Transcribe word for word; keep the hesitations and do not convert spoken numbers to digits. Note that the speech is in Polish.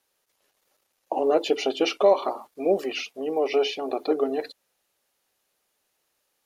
Ona cię przecież kocha, mówisz, mimo że się do tego nie chcesz.